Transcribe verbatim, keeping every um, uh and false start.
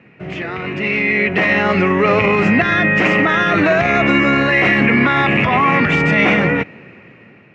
John Deere down the road, not just my love of the land or my farmer's tan.